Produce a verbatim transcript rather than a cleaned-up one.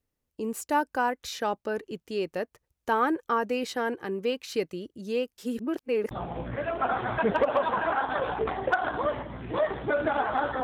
Instacart shopper इत्येतत् तान् आदेशान् अन्वेक्ष्यति ये कीबोर्ड्